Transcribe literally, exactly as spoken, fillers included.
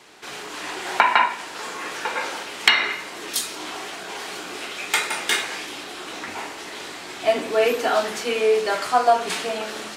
And wait until the color became